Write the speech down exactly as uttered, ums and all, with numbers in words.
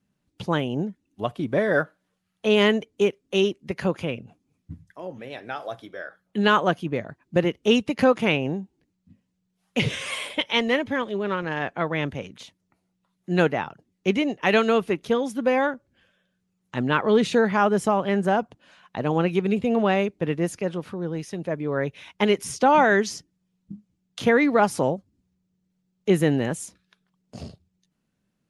plane. Lucky Bear. And it ate the cocaine. Oh, man. Not Lucky Bear. Not Lucky Bear. But it ate the cocaine and then apparently went on a, a rampage. No doubt. It didn't. I don't know if it kills the bear. I'm not really sure how this all ends up. I don't want to give anything away, but it is scheduled for release in February. And it stars Kerry Russell is in this.